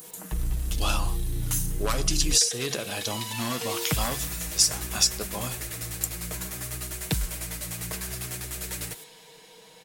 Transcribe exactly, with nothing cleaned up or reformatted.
Well, why did you say that I don't know about love? asked the boy.